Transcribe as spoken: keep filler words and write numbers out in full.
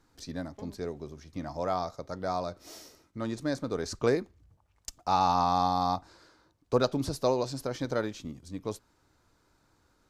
přijde na konci roku, jsou všichni na horách a tak dále. No nicméně jsme to riskli a to datum se stalo vlastně strašně tradiční. Vzniklo